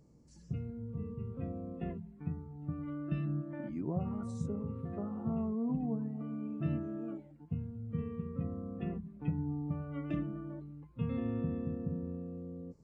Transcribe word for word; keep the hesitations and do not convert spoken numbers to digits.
You are so far away.